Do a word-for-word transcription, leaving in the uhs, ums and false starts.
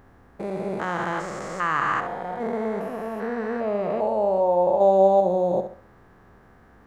อา